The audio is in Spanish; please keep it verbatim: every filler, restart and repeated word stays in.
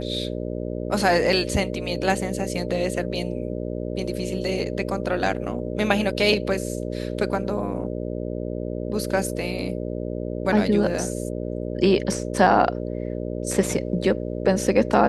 O sea, el sentimiento, la sensación debe ser bien, bien difícil de, de controlar, ¿no? Me imagino que ahí pues fue cuando buscaste, bueno, ayuda. Ayuda. Y, o sea, se, sien- yo pensé que estaba